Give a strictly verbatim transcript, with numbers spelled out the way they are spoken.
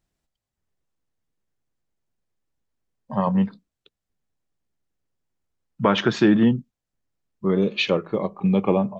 Amin. Başka sevdiğin böyle şarkı aklında kalan